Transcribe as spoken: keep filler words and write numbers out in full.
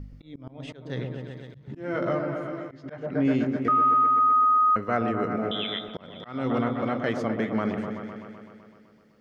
What's your take? Yeah, um, it's definitely I value it more. I know when I when I pay some big money for